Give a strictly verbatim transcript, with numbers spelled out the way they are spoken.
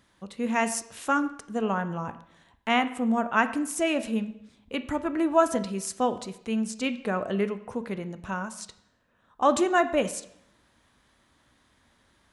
who has funked the limelight, and from what I can see of him, it probably wasn't his fault if things did go a little crooked in the past. I'll do my best